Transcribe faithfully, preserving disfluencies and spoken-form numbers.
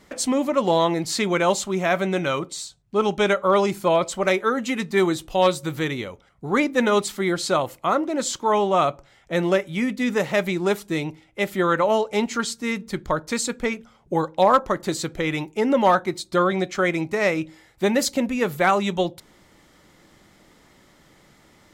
Let's move it along and see what else we have in the notes. Little bit of early thoughts. What I urge you to do is pause the video. Read the notes for yourself. I'm going to scroll up and let you do the heavy lifting if you're at all interested to participate or are participating in the markets during the trading day. Then this can be a valuable